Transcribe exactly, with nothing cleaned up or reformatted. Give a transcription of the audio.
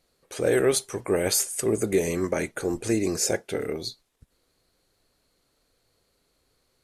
Players progress through the game by completing sectors.